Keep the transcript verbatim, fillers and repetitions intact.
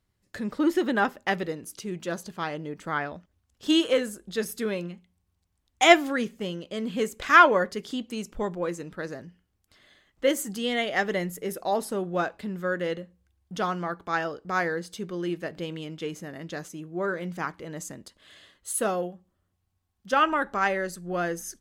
conclusive enough evidence to justify a new trial. He is just doing everything in his power to keep these poor boys in prison. This D N A evidence is also what converted John Mark Byers to believe that Damien, Jason, and Jesse were in fact innocent. So John Mark Byers was